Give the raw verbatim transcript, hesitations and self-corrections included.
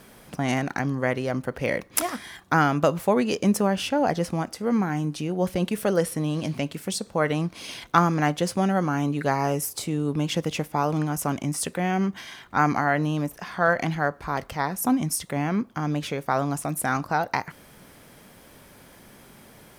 plan. I'm ready. I'm prepared. Yeah. Um, but before we get into our show, I just want to remind you, well, thank you for listening and thank you for supporting. Um, and I just want to remind you guys to make sure that you're following us on Instagram. Um, our name is Her and Her Podcast on Instagram. Um, make sure you're following us on SoundCloud at